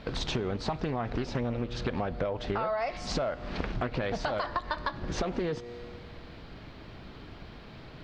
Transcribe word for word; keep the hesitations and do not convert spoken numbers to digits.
It's two, and something like this, hang on, let me just get my belt here. All right. So, okay, so something is